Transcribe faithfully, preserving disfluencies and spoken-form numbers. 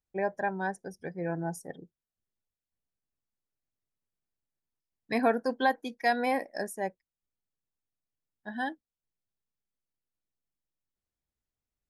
otra más, pues prefiero no hacerlo. Mejor tú platícame, o sea, ajá.